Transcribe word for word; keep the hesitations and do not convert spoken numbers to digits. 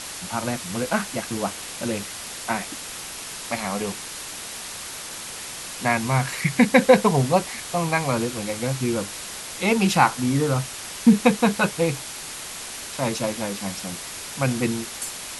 ภาคแรกผมก็เลยอ่ะอยากดูอ่ะก็เลยอ่ะไปหามาดูนานมาก ผมก็ต้องนั่งระลึกเหมือนกันก็คือแบบเอ๊ะมีฉากนี้ด้วยเหรอใช่ใช่ใช่ใช่ใช่มันเป็น